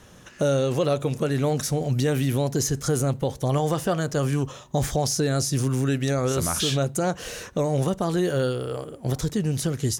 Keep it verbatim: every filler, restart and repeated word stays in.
Euh, voilà, comme quoi les langues sont bien vivantes et c'est très important. Alors on va faire l'interview en français, hein, si vous le voulez bien, euh, ce matin. On va parler, euh, on va traiter d'une seule question.